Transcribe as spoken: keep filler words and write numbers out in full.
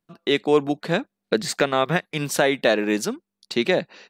एक और बुक है जिसका नाम है इनसाइड टेररिज्म, ठीक है,